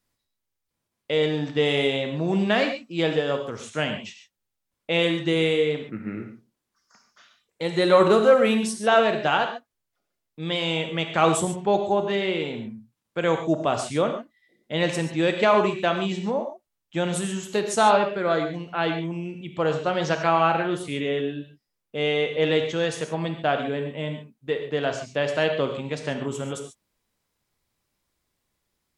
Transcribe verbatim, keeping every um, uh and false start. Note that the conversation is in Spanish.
el de Moon Knight y el de Doctor Strange. El de, uh-huh. el de Lord of the Rings, la verdad, me, me causa un poco de preocupación en el sentido de que ahorita mismo, yo no sé si usted sabe, pero hay un, hay un y por eso también se acaba de relucir el, eh, el hecho de este comentario en, en, de, de la cita esta de Tolkien que está en ruso en los